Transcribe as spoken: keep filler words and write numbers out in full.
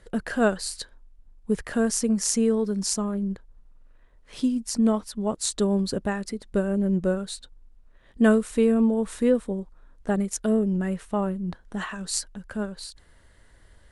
accursed, with cursing sealed and signed, heeds not what storms about it burn and burst, no fear more fearful than its own may find the house accursed.